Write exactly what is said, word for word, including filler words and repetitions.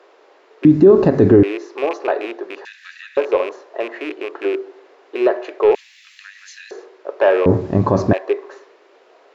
Video categories most likely to be heard by Amazon's entry include electrical, appliances, apparel, and cosmetics.